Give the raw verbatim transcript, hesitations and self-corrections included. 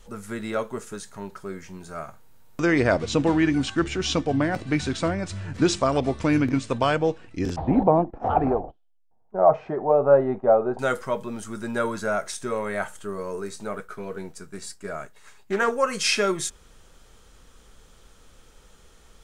the videographer's conclusions are. There you have it. Simple reading of Scripture, simple math, basic science. This fallible claim against the Bible is debunked. Adios. Oh shit, well there you go. There's no problems with the Noah's Ark story after all, at least not according to this guy. You know what it shows?